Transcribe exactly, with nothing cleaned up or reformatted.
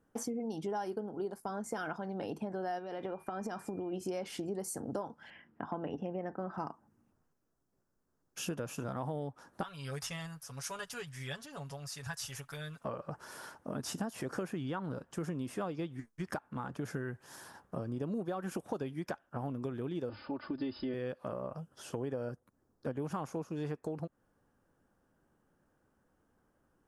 其实你知道一个努力的方向，然后你每一天都在为了这个方向付诸一些实际的行动，然后每一天变得更好。是的，是的。然后当你有一天怎么说呢，就是语言这种东西它其实跟呃呃其他学科是一样的，就是你需要一个语感嘛，就是呃你的目标就是获得语感，然后能够流利的说出这些呃所谓的呃流畅说出这些沟通。